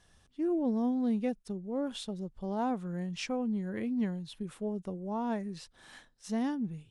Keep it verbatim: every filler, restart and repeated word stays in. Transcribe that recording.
You will only get the worst of the palaver and show your ignorance before the wise Zambi."